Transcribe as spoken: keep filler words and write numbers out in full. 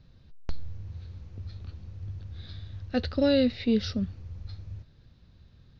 открой афишу